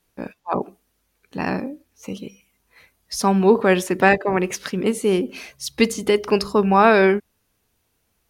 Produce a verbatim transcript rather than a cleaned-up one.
Heu, waouh, là, heu, c'est sans mots quoi, je sais pas comment l'exprimer, c'est ce petit être contre moi, heu